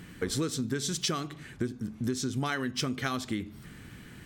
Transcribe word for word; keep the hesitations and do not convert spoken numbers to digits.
Listen, this is Chunk. This, this is Myron Chunkowski.